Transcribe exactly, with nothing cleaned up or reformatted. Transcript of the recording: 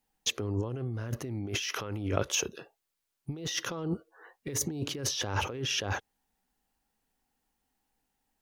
به عنوان مرد مشکانی یاد شده. مشکان اسم یکی از شهرهای شهر